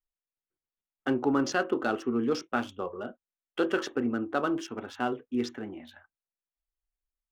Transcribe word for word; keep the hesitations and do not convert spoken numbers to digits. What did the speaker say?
En començar a tocar el sorollós pas doble, tots experimentaven sobresalt i estranyesa.